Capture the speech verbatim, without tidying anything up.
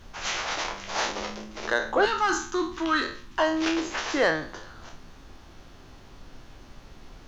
Какой у вас тупой ассистент.